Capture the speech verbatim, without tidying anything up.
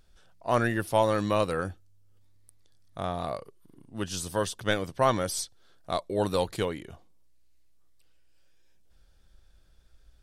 honor your father and mother, uh, which is the first commandment with a promise, uh, or they'll kill you.